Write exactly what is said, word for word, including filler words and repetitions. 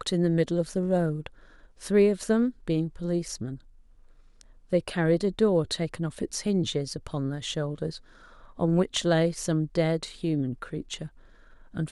stopped in the middle of the road, three of them being policemen. They carried a door taken off its hinges upon their shoulders, on which lay some dead human creature, and